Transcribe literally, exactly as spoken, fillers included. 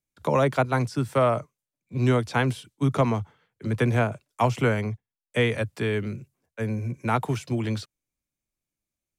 går der ikke ret lang tid før New York Times udkommer med den her afsløring af, at øh, en narkosmuglings